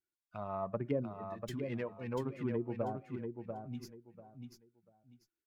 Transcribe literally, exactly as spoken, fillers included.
Uh, but again, uh, but to, again in, in order to enable that, to enable that, needs, needs, needs